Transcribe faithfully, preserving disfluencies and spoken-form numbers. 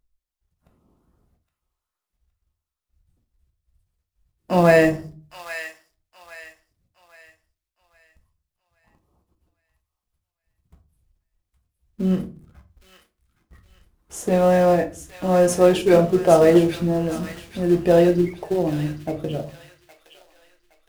Ouais. Mm. C'est vrai, ouais. Ouais, c'est vrai que je fais un peu pareil au final. Il y a des périodes où je cours, mais après j'arrête.